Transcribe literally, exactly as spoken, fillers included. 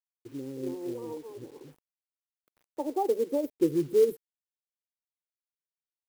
Rejoice, rejoice.